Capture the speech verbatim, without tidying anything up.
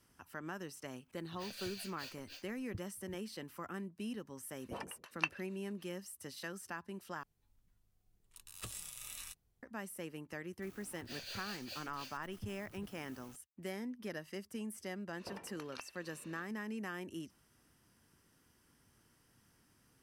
for Mother's Day, then Whole Foods Market. They're your destination for unbeatable savings, from premium gifts to show-stopping flowers. By saving thirty-three percent with Prime on all body care and candles. Then get a fifteen-stem bunch of tulips for just nine ninety-nine each.